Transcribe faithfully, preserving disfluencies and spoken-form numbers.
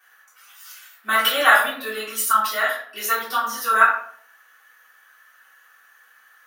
Malgré la ruine de l'église Saint-Pierre, les habitants d'Isola